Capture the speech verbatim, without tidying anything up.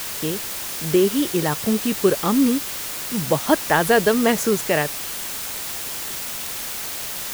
के देही इलाकों की पुरअमनी बहुत ताज़ा दम महसूस कराती।